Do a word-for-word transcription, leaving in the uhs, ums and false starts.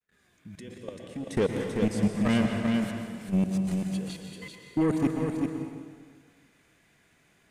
Dip a Q-tip in some crayon. Just, just work it, work it.